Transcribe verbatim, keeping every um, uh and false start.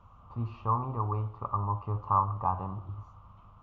Please show me the way to Ang Mo Kio Town Garden East.